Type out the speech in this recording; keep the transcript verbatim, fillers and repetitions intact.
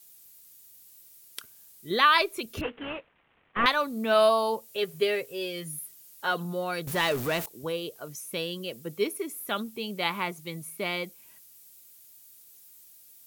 Lie to kick it. I don't know if there is a more direct way of saying it, but this is something that has been said